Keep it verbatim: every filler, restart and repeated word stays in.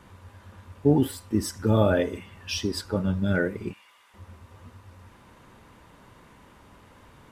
Who's this guy she's gonna marry?